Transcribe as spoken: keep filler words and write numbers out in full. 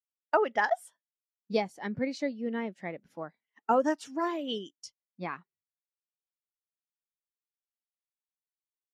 Oh, it does? Yes, I'm pretty sure you and I have tried it before. Oh, that's right. Yeah.